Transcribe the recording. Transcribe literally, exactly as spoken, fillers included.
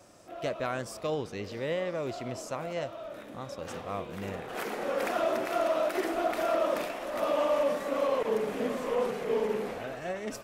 Get behind Scholes is your hero, is your messiah. That's what it's about, isn't it?